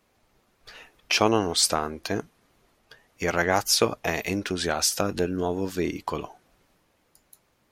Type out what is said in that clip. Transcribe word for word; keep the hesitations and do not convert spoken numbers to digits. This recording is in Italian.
Ciononostante, il ragazzo è entusiasta del nuovo veicolo.